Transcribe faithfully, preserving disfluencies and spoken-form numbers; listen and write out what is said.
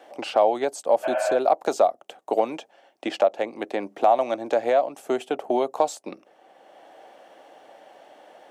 Schau jetzt offiziell abgesagt. Grund: Die Stadt hängt mit den Planungen hinterher und fürchtet hohe Kosten.